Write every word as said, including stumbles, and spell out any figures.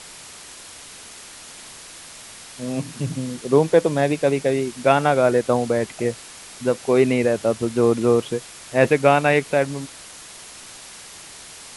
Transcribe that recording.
Room पे तो मैं भी कभी कभी गाना गा लेता हूँ बैठ के, जब कोई नहीं रहता तो जोर जोर से ऐसे गाना एक साइड में।